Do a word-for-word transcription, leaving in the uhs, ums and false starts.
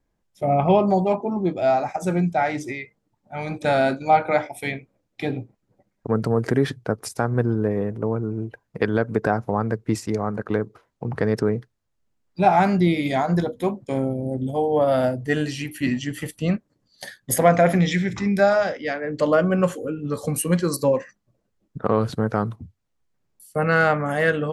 فهو الموضوع كله بيبقى على حسب انت عايز ايه، او انت دماغك رايحة فين كده. طب انت ما قلتليش انت بتستعمل آه، اللي هو ال- اللاب بتاعك، وعندك بي سي وعندك لاب، وامكانياته ايه؟ لا، عندي عندي لابتوب آه، اللي هو ديل جي في جي خمستاشر. بس طبعا انت عارف ان الجي خمستاشر ده يعني مطلعين منه فوق ال خمسمائة اصدار. اه، سمعت عنه. فانا معايا اللي